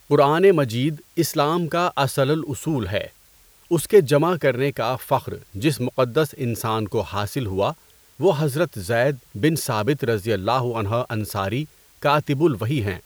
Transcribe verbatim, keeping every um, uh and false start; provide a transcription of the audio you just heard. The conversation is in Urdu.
قرآن مجید اسلام کا اصل الاصول ہے۔ اس کے جمع کرنے کا فخر جس مقدس انسان کو حاصل ہوا وہ حضرت زید بن ثابت رضی اللہ عنہ انصاری کاتبُ الوحی ہیں۔